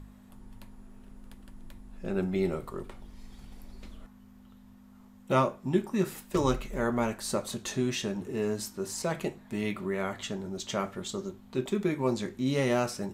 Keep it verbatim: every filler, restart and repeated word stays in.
an amino group. Now, nucleophilic aromatic substitution is the second big reaction in this chapter. So the, the two big ones are E A S and